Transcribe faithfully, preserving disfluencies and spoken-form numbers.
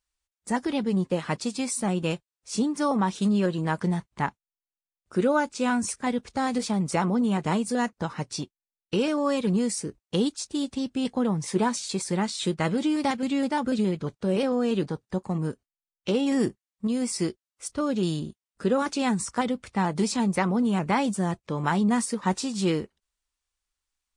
ザグレブにてはちじゅっさいで心臓麻痺により亡くなった。クロアチアンスカルプタードシャンザモニアダイズアットはち。エーオーエル ニュース エイチティーティーピーコロンスラッシュスラッシュダブリューダブリューダブリュードットエーオーエルドットコム エーユー ニュースストーリークロアチアンスカルプタードシャンザモニアダイズアットマイナスはちじゅう